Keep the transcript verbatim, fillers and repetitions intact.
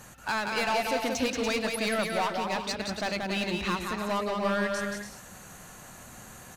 Um, it also can take away the fear of walking up to the prophetic lead and passing along a word.